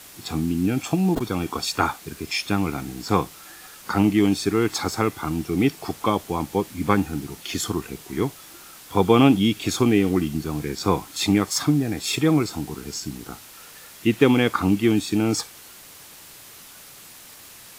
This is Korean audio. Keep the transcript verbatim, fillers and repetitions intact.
전민윤 총무부장의 것이다. 이렇게 주장을 하면서 강기훈 씨를 자살 방조 및 국가보안법 위반 혐의로 기소를 했고요. 법원은 이 기소 내용을 인정을 해서 징역 삼 년의 실형을 선고를 했습니다. 이 때문에 강기훈 씨는